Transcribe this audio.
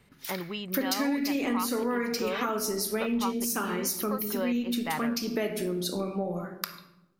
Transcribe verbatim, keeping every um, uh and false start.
And we know fraternity and sorority good, houses range in size from three to twenty bedrooms or more.